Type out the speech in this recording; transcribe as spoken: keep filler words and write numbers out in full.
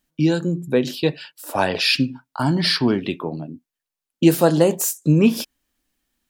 irgendwelche falschen Anschuldigungen. Ihr verletzt nicht